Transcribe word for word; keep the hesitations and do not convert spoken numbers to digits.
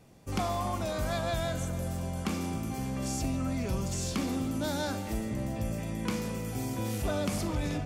Honest, serious tonight. First we